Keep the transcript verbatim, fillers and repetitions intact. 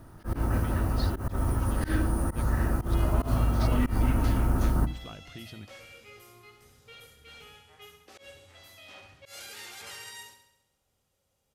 Huslejepriserne.